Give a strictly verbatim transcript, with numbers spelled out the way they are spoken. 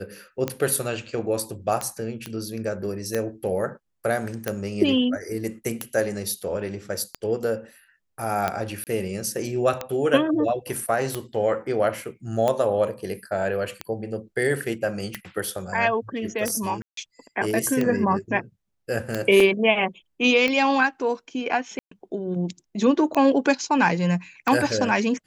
Outro personagem que eu gosto bastante dos Vingadores é o Thor. Para mim também ele, Sim. ele tem que estar ali na história, ele faz toda a, a diferença. E o ator Uhum. atual que faz o Thor, eu acho mó da hora aquele cara, eu acho que combinou perfeitamente com o É personagem, o Chris tipo Evans. assim, É, é esse Chris Evans, né? mesmo. Aham. Ele é. E ele é um ator que, assim, o, junto com o personagem, né? É um Aham. personagem